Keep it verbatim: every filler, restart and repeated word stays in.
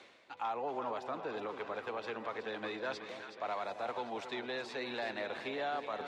Algo, bueno, bastante de lo que parece va a ser un paquete de medidas para abaratar combustibles y la energía a partir